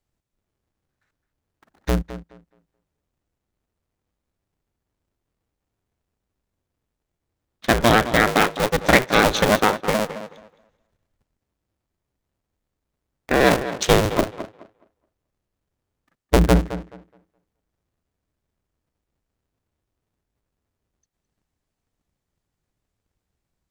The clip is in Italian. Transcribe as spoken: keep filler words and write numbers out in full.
E poi appena fatto tre calci da fatto. Eh, cinque.